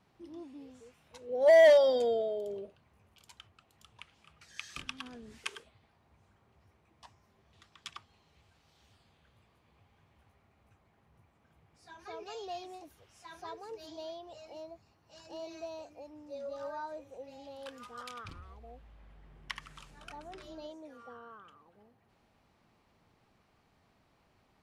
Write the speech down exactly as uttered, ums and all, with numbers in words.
Whoa! Someone's name is someone's name in in the in the world is named God. Someone's name is God.